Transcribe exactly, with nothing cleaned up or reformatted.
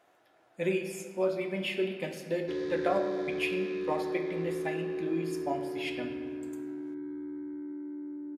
Reeves was eventually considered the top pitching prospect in the Saint Louis farm system.